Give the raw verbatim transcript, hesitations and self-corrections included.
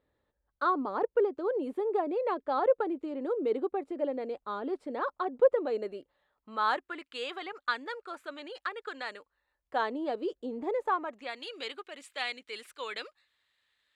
ఆ మార్పులతో నిజంగానే నా కారు పనితీరును మెరుగుపరచగలననే ఆలోచన అద్భుతమైనది. మార్పులు కేవలం అందం కోసమని అనుకున్నాను, కానీ అవి ఇంధన సామర్థ్యాన్ని మెరుగుపరుస్తాయని తెలుసుకోవడం